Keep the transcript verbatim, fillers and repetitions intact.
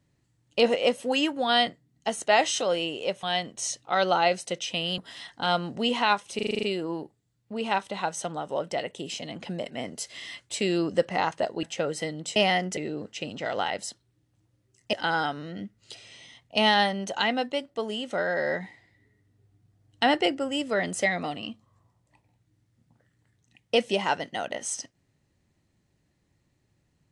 if if we want, especially if we want our lives to change, um, we have to we have to have some level of dedication and commitment to the path that we've chosen to, and to change our lives. Um, and I'm a big believer. I'm a big believer in ceremony. If you haven't noticed.